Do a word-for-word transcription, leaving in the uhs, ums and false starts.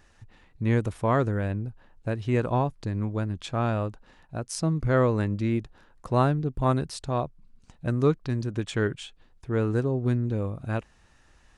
near the farther end, that he had often, when a child, at some peril indeed, climbed upon its top, and looked into the church through a little window at